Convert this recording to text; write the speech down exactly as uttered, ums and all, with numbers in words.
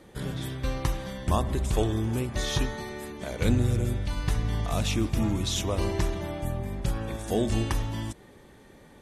Maak dit vol met soet herinnering as jou oë swel en vol woed.